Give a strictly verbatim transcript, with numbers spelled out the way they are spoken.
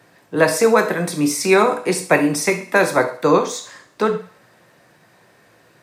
La seua transmissió és per insectes vectors, tot